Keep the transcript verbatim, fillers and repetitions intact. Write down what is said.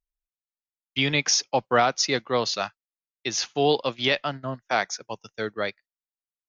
Bunich's "Operatsia Grossa" is full of yet unknown facts about the Third Reich.